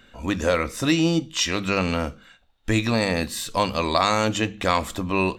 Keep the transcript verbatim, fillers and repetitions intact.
with her three children, piglets on a large, comfortable